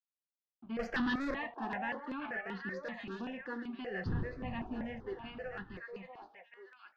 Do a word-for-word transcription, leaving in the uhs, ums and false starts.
De esta manera, Caravaggio representó simbólicamente las tres negaciones de Pedro hacia Cristo.